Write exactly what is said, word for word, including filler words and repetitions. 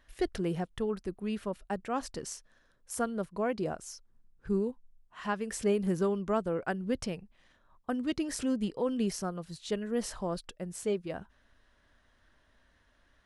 fitly have told the grief of Adrastus, son of Gordias, who, having slain his own brother unwitting, unwitting slew the only son of his generous host and saviour.